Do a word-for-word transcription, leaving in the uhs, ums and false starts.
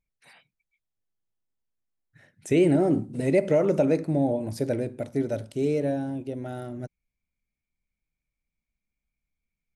Sí, ¿no? Deberías probarlo tal vez como, no sé, tal vez partir de arquera, que es más, más-